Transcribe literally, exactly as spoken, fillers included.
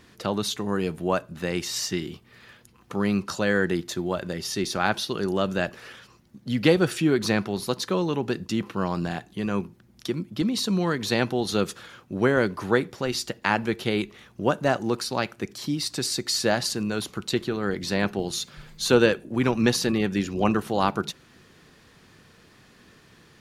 Tell the story of what they see. Bring clarity to what they see. So I absolutely love that. You gave a few examples. Let's go a little bit deeper on that. You know, give, give me some more examples of where a great place to advocate, what that looks like, the keys to success in those particular examples, so that we don't miss any of these wonderful opportunities.